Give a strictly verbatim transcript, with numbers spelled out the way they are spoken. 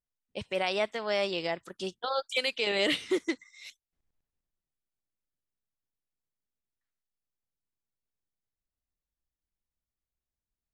Espera, ya te voy a llegar porque todo tiene que ver.